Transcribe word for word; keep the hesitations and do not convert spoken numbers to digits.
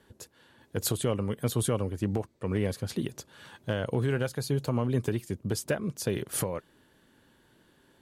ett socialdemok- en socialdemokrati bortom regeringskansliet. Eh, och hur det där ska se ut har man väl inte riktigt bestämt sig för.